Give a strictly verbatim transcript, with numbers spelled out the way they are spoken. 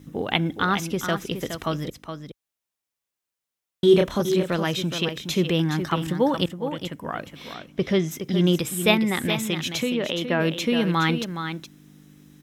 and ask and yourself ask if yourself it's positive. If it's positive. You need a positive, need a positive relationship, relationship to being uncomfortable, to being uncomfortable in order to grow. To grow. Because, because you need to send, need to that, send message that message to your ego, to your, to your mind, mind